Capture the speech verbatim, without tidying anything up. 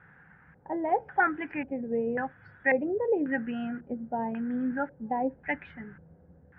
A less complicated way of spreading the laser beam is by means of diffraction.